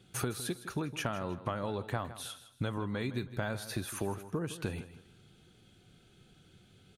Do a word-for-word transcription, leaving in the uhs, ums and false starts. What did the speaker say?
The sickly child, by all accounts, never made it past his fourth birthday.